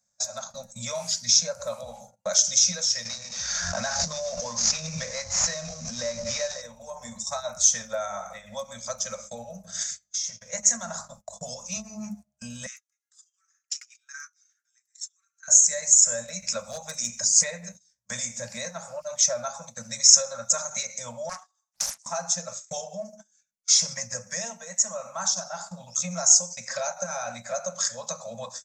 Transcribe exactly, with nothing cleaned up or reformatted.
שאנחנו יום שלישי הקרוב, בשלישי לשני, אנחנו הולכים בעצם להגיע לאירוע מיוחד של האירוע מיוחד של הפורום, שבעצם אנחנו קוראים לקהילה, לתעשייה הישראלית, לבוא ולהתאחד ולהתאגד. אנחנו אומרים שאנחנו מתאגדים ישראל מנצחת, תהיה אירוע מיוחד של הפורום, שמדבר בעצם על מה שאנחנו הולכים לעשות לקראת, ה, לקראת הבחירות הקרובות.